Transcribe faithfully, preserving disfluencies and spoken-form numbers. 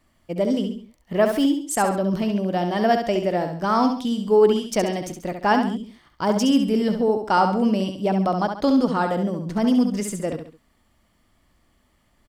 ದಲ್ಲಿ ರಫಿ ಸಾವಿರದ ಒಂಬೈನೂರ ನಲವತ್ತೈದರ ಗಾಂವ್ ಕೀ ಗೋರಿ ಚಲನಚಿತ್ರಕ್ಕಾಗಿ ಅಜೀ ದಿಲ್ ಹೋ ಕಾಬೂ ಮೇ ಎಂಬ ಮತ್ತೊಂದು ಹಾಡನ್ನು ಧ್ವನಿಮುದ್ರಿಸಿದರು.